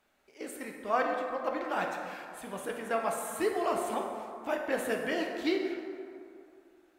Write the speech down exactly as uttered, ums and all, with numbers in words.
Escritório de contabilidade. Se você fizer uma simulação, vai perceber que